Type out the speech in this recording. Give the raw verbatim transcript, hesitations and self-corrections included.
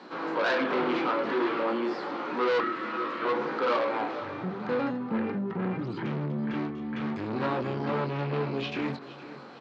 for everything you're trying to do, you know, he's real, real good. I've been running in the streets.